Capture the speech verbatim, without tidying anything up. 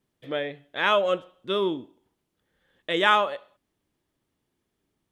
man. I don't, dude. And y'all,